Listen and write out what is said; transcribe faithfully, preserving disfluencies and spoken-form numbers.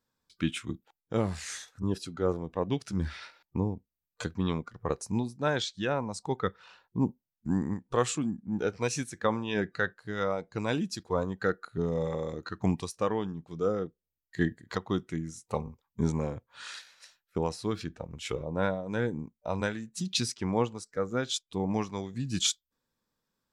обеспечивают э, нефтегазовыми продуктами, ну, как минимум корпорации. Ну, знаешь, я насколько... Ну, прошу относиться ко мне как к аналитику, а не как к какому-то стороннику, да, какой-то из, там, не знаю, философии, там, что. Она, она, аналитически можно сказать, что можно увидеть, что